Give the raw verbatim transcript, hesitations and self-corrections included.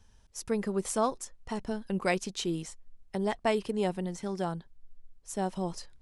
Sprinkle with salt, pepper and grated cheese, and let bake in the oven until done. Serve hot.